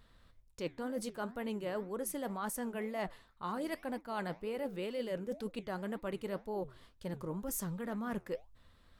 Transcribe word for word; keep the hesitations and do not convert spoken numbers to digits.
Technology கம்பெனிங்க ஒரு சில மாசங்கள்ல ஆயிரக்கணக்கான பேரை வேலையில இருந்து தூக்கிட்டாங்கன்னு படிக்கிறப்போ எனக்கு ரொம்ப சங்கடமா இருக்கு.